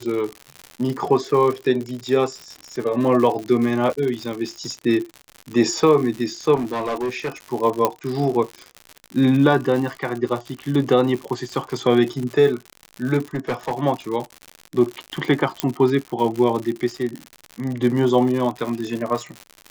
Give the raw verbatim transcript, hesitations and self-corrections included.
euh, Microsoft, Nvidia, c'est vraiment leur domaine à eux. Ils investissent des, des sommes et des sommes dans la recherche pour avoir toujours la dernière carte graphique, le dernier processeur, que ce soit avec Intel, le plus performant, tu vois. Donc toutes les cartes sont posées pour avoir des P C de mieux en mieux en termes de génération.